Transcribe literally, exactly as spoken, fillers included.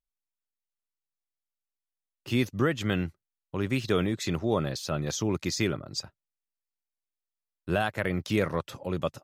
Keith Bridgman oli vihdoin yksin huoneessaan ja sulki silmänsä. Lääkärin kierrot olivat